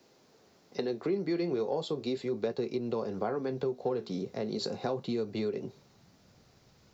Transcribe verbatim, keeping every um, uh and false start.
And a green building will also give you better indoor environmental quality and is a healthier building.